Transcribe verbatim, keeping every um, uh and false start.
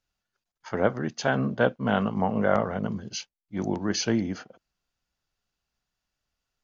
For every ten dead men among our enemies, you will receive